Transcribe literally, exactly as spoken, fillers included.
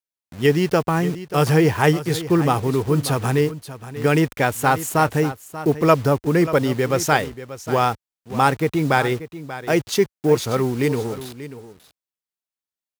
यदि तपाईँ अझै हाई स्कुलमा हुनुहुन्छ भने गणितका साथसाथै उपलब्ध कुनै पनि व्यवसाय वा मार्केटिङबारे ऐच्छिक कोर्सहरू लिनुहोस्।